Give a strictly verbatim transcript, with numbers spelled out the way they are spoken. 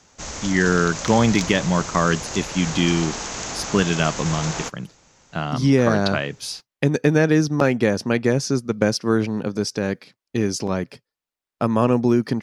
you're going to get more cards if you do split it up among different um, yeah. card types. And and that is my guess. My guess is the best version of this deck is like a mono blue control